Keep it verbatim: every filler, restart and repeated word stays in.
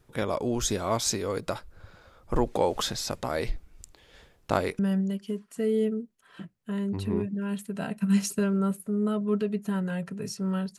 kokeilla uusia asioita rukouksessa tai... tai... Memleketteyim. Ben çoğu hmm. üniversitede arkadaşlarımın aslında burada bir tane arkadaşım var.